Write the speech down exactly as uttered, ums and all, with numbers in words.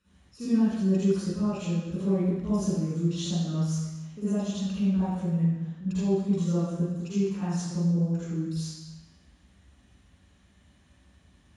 Soon after the Duke's departure, before he could possibly have reached Senlask, his adjutant came back from him and told Kutuzov that the Duke asked for more troops.